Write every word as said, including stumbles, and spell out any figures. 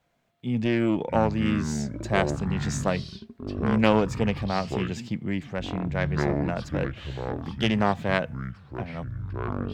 you do all these tests and you just like you know it's gonna come out, so you just keep refreshing and drive yourself nuts. But getting off at I don't know